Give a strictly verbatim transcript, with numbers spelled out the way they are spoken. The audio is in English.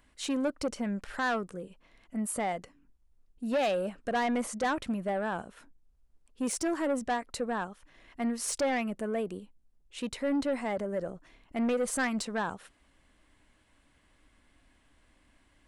She looked at him proudly, and said, "Yea, but I misdoubt me thereof." He still had his back to Ralph, and was staring at the lady. She turned her head a little, and made a sign to Ralph.